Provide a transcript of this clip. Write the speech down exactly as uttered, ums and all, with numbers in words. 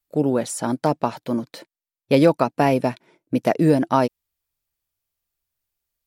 kuluessaan tapahtunut, ja joka päivä, mitä yön aikana